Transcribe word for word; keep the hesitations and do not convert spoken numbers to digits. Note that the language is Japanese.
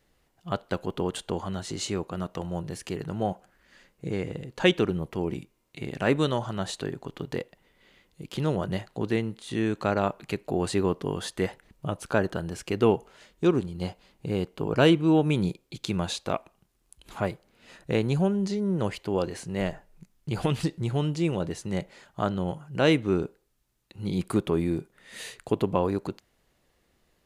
あったことをちょっとお話ししようかなと思うんですけれども、えー、タイトルの通り、えー、ライブの話ということで、えー、昨日はね午前中から結構お仕事をして、まあ、疲れたんですけど、夜にね、えーと、ライブを見に行きました。はい、えー、日本人の人はですね日本人、日本人はですねあのライブに行くという言葉をよく